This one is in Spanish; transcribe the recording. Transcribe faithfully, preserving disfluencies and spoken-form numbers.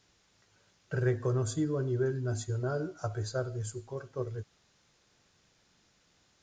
Reconocido a nivel nacional a pesar de su corto recorrido.